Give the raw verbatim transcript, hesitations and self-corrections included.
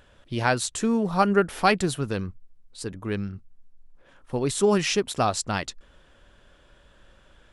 "He has two hundred fighters with him," said Grim, "for we saw his ships last night.